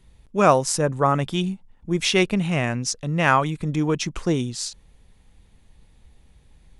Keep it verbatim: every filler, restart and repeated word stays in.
"Well," said Ronicky, "we've shaken hands, and now you can do what you please."